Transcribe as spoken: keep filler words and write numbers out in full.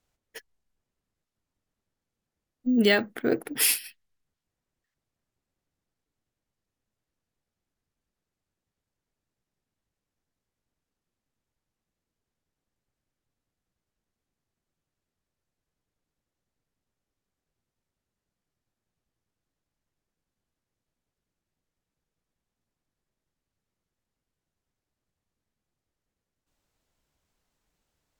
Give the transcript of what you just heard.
Ya, perfecto.